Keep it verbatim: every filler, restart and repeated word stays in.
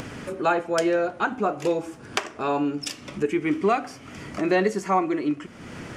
live wire, unplug both um, the three pin plugs, and then this is how I'm going to include